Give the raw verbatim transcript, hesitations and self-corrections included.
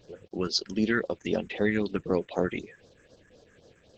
was leader of the Ontario Liberal Party.